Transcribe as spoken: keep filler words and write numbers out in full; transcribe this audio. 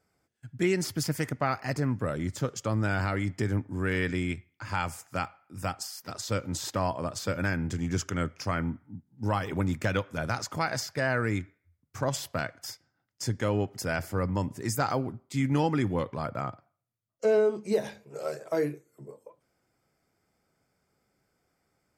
Being specific about Edinburgh, you touched on there how you didn't really have that that's that certain start or that certain end, and you're just going to try and write it when you get up there. That's quite a scary prospect to go up there for a month. Is that a, do you normally work like that? Um, yeah, I, I